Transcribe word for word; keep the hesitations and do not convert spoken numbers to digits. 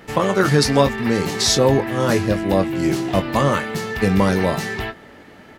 Father has loved me, so I have loved you. Abide in my love.